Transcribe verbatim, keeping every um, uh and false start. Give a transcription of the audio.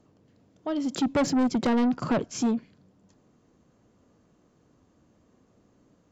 What is the cheapest way to Jalan Keris?